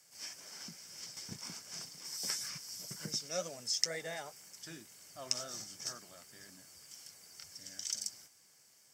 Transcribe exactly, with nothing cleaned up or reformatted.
There's another one straight out. Two. Oh, no, that one's a turtle out there, isn't it? Yeah, I think.